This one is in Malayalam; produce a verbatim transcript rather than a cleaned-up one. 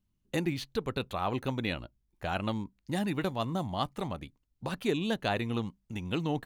എന്റെ ഇഷ്ടപ്പെട്ട ട്രാവൽ കമ്പനിയാണ്, കാരണം ഞാൻ ഇവിടെ വന്നാ മാത്രം മതി, ബാക്കി എല്ലാ കാര്യങ്ങളും നിങ്ങൾ നോക്കി.